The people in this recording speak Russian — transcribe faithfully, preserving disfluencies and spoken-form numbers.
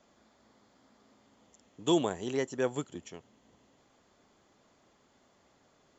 дума или я тебя выключу